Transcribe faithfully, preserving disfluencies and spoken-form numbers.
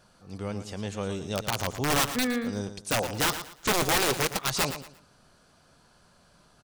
你比如说你前面说要大扫除了，嗯，在我们家种活了一回大象。